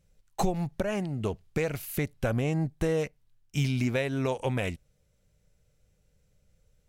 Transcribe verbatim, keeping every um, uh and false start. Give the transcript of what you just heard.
comprendo perfettamente il livello, o meglio,